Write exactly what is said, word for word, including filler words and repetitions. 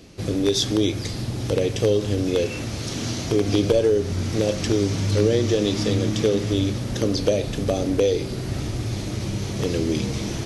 in this week, but I told him that it would be better not to arrange anything until he comes back to Bombay in a week.